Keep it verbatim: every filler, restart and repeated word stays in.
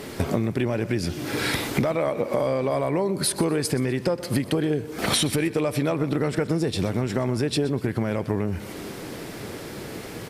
în prima repriză. Dar la, la lung, scorul este meritat, victorie suferită la final pentru că am jucat în zece. Dacă nu jucam în zece, nu cred că mai erau probleme.